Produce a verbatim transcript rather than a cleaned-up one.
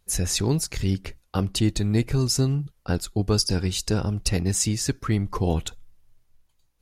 Sessionskrieg amtierte Nicholson als oberster Richter am Tennessee Supreme Court.